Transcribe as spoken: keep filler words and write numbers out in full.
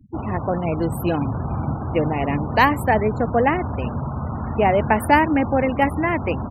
con la ilusión de una gran taza de chocolate, que ha de pasarme por el gaznate.